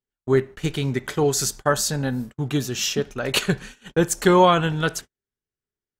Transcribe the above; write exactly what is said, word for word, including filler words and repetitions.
with picking the closest person and who gives a shit. Like, let's go on and let's